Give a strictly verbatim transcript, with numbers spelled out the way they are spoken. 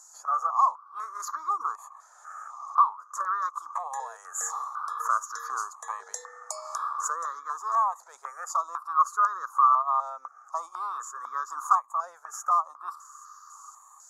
And I was like, oh, you speak English? Oh, teriyaki boys. Fast and Furious, baby. So yeah, he goes, yeah, I speak English. I lived in Australia for um, eight years. And he goes, in fact, I even started this